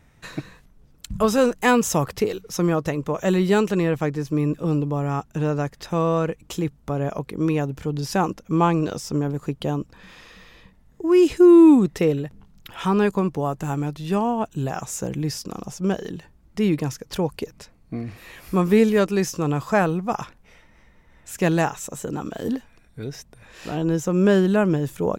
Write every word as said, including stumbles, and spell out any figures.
Och sen en sak till som jag har tänkt på. Eller egentligen är det faktiskt min underbara redaktör, klippare och medproducent Magnus som jag vill skicka en wihoo till. Han har ju kommit på att det här med att jag läser lyssnarnas mejl, det är ju ganska tråkigt. Mm. Man vill ju att lyssnarna själva ska läsa sina mejl. Just det. När ni som mejlar mig frågar,